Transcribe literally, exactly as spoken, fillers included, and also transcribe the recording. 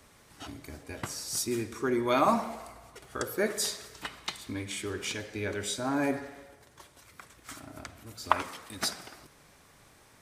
Got that seated pretty well. Perfect. Just make sure to check the other side. Uh, looks like it's